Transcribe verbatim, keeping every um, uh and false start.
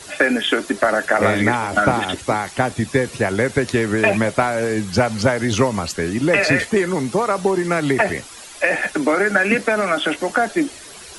φαίνεσαι ότι παρακαλάς. Ε, να, αυτά, αυτά, κάτι τέτοια λέτε και ε, μετά τζαμζαριζόμαστε. Οι λέξεις ε, φτύνουν, τώρα μπορεί να λείπει. Ε, ε, μπορεί να λείπει, αλλά να σας πω κάτι.